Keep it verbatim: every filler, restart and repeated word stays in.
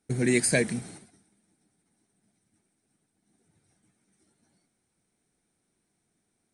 Very exciting.